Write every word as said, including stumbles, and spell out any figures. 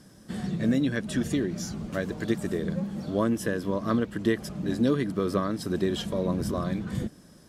And then you have two theories, right, that predict the data. One says, well, I'm going to predict there's no Higgs boson, so the data should fall along this line.